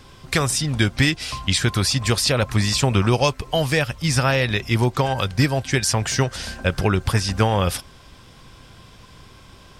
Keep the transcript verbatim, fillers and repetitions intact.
Aucun signe de paix. Il souhaite aussi durcir la position de l'Europe envers Israël, évoquant d'éventuelles sanctions pour le président français.